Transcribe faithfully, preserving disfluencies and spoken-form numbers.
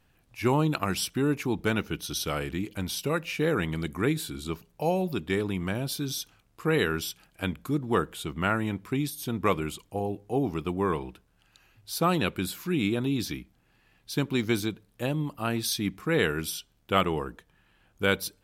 Join our Spiritual Benefit Society and start sharing in the graces of all the daily masses, prayers, and good works of Marian priests and brothers all over the world. Sign up is free and easy. Simply visit m i c prayers dot org. That's